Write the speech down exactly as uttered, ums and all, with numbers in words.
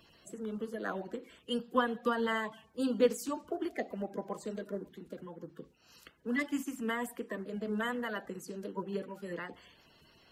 miembros de la O C D E en cuanto a la inversión pública como proporción del Producto Interno Bruto. Una crisis más que también demanda la atención del gobierno federal